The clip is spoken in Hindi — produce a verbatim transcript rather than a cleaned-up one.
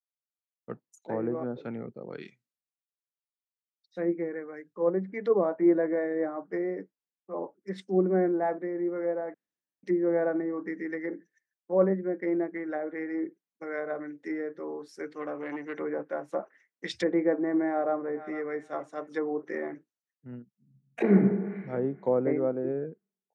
बट सही कॉलेज में बात है। ऐसा नहीं होता भाई। सही कह रहे हैं भाई, कॉलेज की तो बात ही अलग है यहाँ पे तो स्कूल में लाइब्रेरी वगैरह चीज़ वगैरह नहीं होती थी, लेकिन कॉलेज में कहीं न कहीं लाइब्रेरी वगैरह मिलती है, तो उससे थोड़ा बेनिफिट हो जाता है। स स्टडी करने में आराम रहती है भाई, साथ-साथ जब होते हैं। हुँ। भाई कॉलेज कहीं न वाले कहीं